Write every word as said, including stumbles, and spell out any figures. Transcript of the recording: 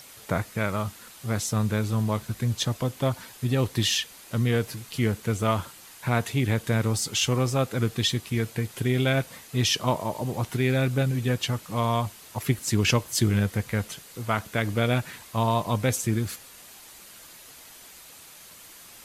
el a Wes Anderson marketing csapata. Ugye ott is, amiatt kijött ez a hát hírheten rossz sorozat, előtt is kijött egy trailer, és a, a, a trailerben ugye csak a, a fikciós akciójeleneteket vágták bele, a, a beszélő